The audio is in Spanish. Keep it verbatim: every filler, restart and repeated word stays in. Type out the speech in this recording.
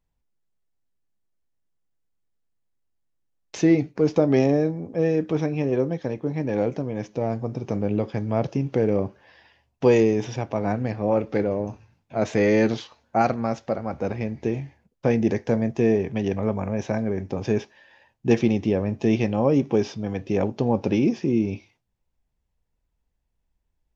Sí, pues también, eh, pues a ingenieros mecánicos en general también estaban contratando en Lockheed Martin, pero pues, o sea, pagan mejor, pero hacer armas para matar gente, o sea, indirectamente me llenó la mano de sangre, entonces definitivamente dije no y pues me metí a automotriz y